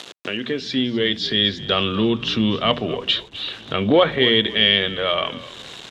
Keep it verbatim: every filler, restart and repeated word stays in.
Now you can see where it says download to Apple Watch. Now go ahead and um,